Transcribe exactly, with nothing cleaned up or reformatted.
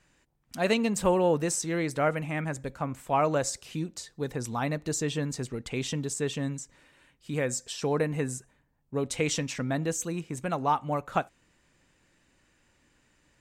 I think in total, this series, Darvin Ham has become far less cute with his lineup decisions, his rotation decisions. He has shortened his rotation tremendously. He's been a lot more cut.